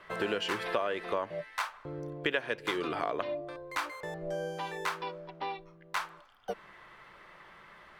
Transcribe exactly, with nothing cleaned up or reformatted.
ylös yhtä aikaa. Pidä hetki ylhäällä.